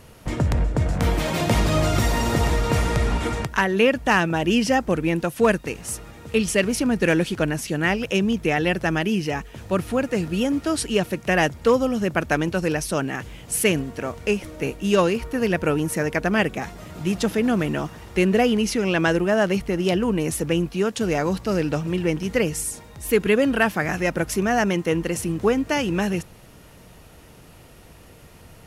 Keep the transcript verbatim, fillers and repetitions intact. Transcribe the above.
Alerta amarilla por vientos fuertes. El Servicio Meteorológico Nacional emite alerta amarilla por fuertes vientos y afectará a todos los departamentos de la zona centro, este y oeste de la provincia de Catamarca. Dicho fenómeno tendrá inicio en la madrugada de este día lunes veintiocho de agosto del dos mil veintitrés. Se prevén ráfagas de aproximadamente entre cincuenta y más de